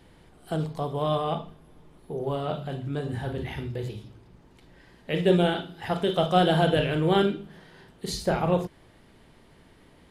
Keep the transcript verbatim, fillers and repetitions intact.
القضاء والمذهب الحنبلي. عندما حقيقة قال هذا العنوان استعرضت